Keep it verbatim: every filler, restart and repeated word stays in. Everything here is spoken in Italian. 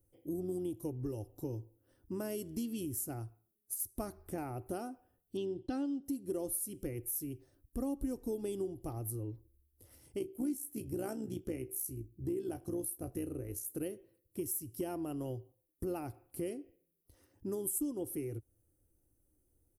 un unico blocco, ma è divisa, spaccata in tanti grossi pezzi, proprio come in un puzzle. E questi grandi pezzi della crosta terrestre, che si chiamano placche, non sono fermi.